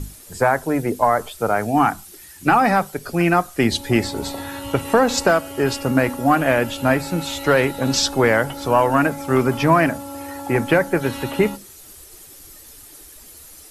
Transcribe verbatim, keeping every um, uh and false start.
exactly the arch that I want. Now I have to clean up these pieces. The first step is to make one edge nice and straight and square, so I'll run it through the joiner. The objective is to keep